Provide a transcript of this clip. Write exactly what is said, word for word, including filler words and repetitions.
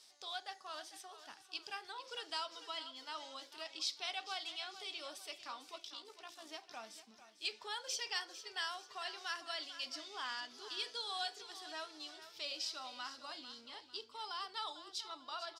toda a cola se soltar. E para não grudar uma bolinha na outra, espere a bolinha anterior secar um pouquinho para fazer a próxima. E quando chegar no final, colhe uma argolinha de um lado e do outro você vai unir um fecho a uma argolinha e colar na última bola de